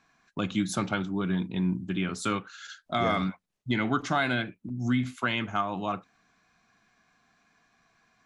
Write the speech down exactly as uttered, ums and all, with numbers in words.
like you sometimes would in, in video. So, um, yeah. you know, we're trying to reframe how a lot of